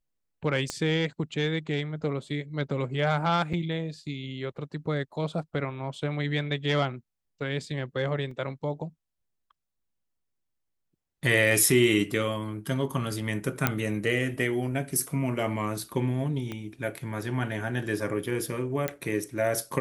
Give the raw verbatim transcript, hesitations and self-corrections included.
Por ahí se escuché de que hay metodologi- metodologías ágiles y otro tipo de cosas, pero no sé muy bien de qué van. Entonces, si me puedes orientar un poco. Eh, sí, yo tengo conocimiento también de, de una que es como la más común y la que más se maneja en el desarrollo de software, que es la